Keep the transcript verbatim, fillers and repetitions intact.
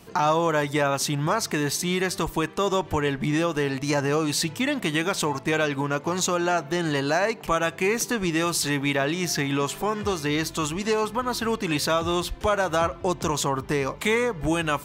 Ahora ya, sin más que decir, esto fue todo por el video del día de hoy. Si quieren que llegue a sortear alguna consola, denle like para que este video se viralice y los fondos de estos videos van a ser utilizados para dar otro sorteo. ¡Qué buena